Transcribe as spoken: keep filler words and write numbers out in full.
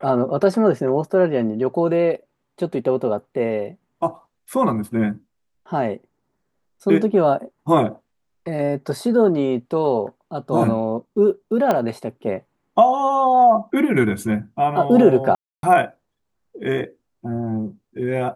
あの、私もですね、オーストラリアに旅行でちょっと行ったことがあって、あ、そうなんですね。はい。そのえ、時は、はい、えっと、シドニーと、あと、あはい。の、ウ、ウララでしたっけ？ああ、ウルルですね。ああ、ウルルのか。ーはい。え、うん、いや、